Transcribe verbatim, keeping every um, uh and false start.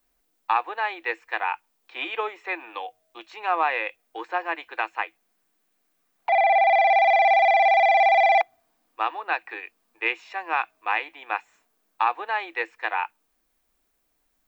危ないですから黄色い線の内側へお下がりください。まもなく列車が参ります。危ないですから